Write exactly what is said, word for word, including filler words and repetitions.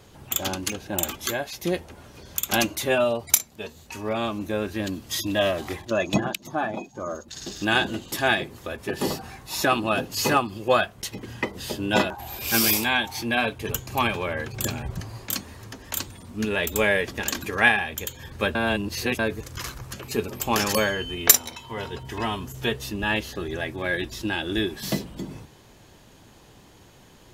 So I'm just going to adjust it until the drum goes in snug. Like not tight or not tight, but just somewhat, somewhat snug. I mean, not snug to the point where it's going to, like where it's going to drag, but snug to the point where the, uh, where the drum fits nicely, like where it's not loose.